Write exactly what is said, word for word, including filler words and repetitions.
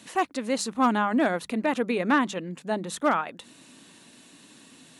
effect of this upon our nerves can better be imagined than described.